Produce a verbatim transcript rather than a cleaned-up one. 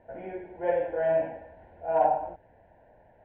Are you ready for any? Uh,